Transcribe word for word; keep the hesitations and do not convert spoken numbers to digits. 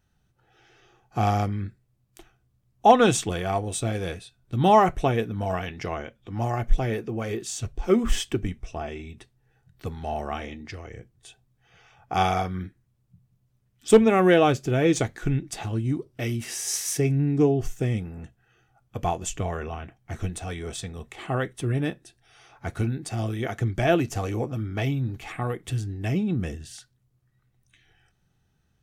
Um, honestly, I will say this. The more I play it, the more I enjoy it. The more I play it the way it's supposed to be played, the more I enjoy it. Um, something I realised today is I couldn't tell you a single thing about the storyline. I couldn't tell you a single character in it. I couldn't tell you, I can barely tell you what the main character's name is.